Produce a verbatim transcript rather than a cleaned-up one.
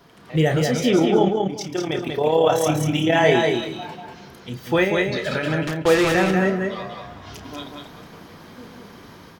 Mira, no sé si hubo un bichito que me picó así un día y, y fue, realmente fue de grande.